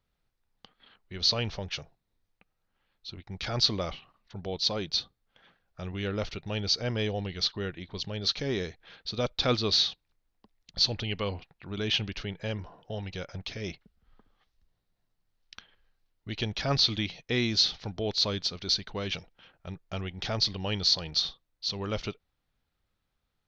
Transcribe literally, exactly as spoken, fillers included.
We have a sine function. So we can cancel that from both sides. And we are left with minus ma omega squared equals minus ka. So that tells us something about the relation between m, omega and k. We can cancel the a's from both sides of this equation. And, and we can cancel the minus signs. So we're left with